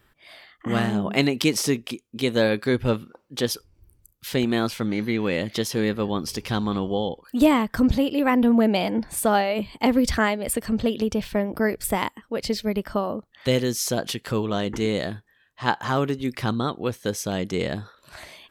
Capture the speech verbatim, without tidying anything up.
Wow. Um, and it gets together a group of just females from everywhere, just whoever wants to come on a walk. Yeah, completely random women. So every time it's a completely different group set, which is really cool. That is such a cool idea. How how did you come up with this idea?